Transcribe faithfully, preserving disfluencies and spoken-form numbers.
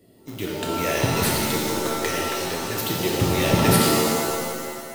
jot yaayam def ci jël ko keneen def ci jël yaayam def ci